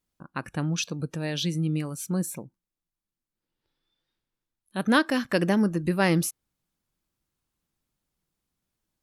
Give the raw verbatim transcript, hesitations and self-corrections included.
а к тому, чтобы твоя жизнь имела смысл. Однако, когда мы добиваемся